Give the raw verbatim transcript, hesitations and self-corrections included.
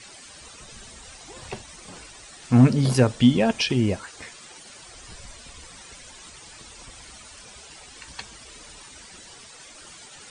On ich zabija, czy jak?